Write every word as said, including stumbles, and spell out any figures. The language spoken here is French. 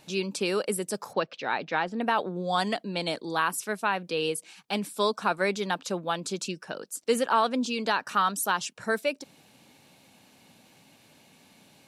June two is it's a quick dry. Dries in about one minute, lasts for five days, and full coverage in up to one to two coats. Visit olive and june dot com slash perfect.